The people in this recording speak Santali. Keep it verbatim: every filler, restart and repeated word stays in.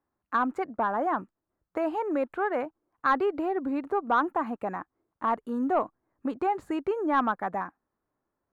ᱟᱢ ᱪᱮᱫ ᱵᱟᱲᱟᱭᱟᱢ, ᱛᱮᱦᱮᱧ ᱢᱮᱴᱨᱳ ᱨᱮ ᱟᱹᱰᱤ ᱰᱷᱮᱨ ᱵᱷᱤᱲ ᱫᱚ ᱵᱟᱝ ᱛᱟᱦᱮᱸ ᱠᱟᱱᱟ ᱟᱨ ᱤᱧ ᱫᱚ ᱢᱤᱫᱴᱟᱝ ᱥᱤᱴᱤᱧ ᱧᱟᱢ ᱟᱠᱟᱫᱟ ᱾